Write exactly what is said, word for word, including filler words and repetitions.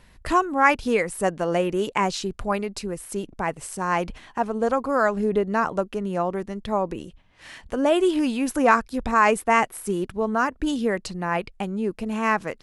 "Come right here," said the lady as she pointed to a seat by the side of a little girl who did not look any older than Toby. "The lady who usually occupies that seat will not be here tonight, and you can have it."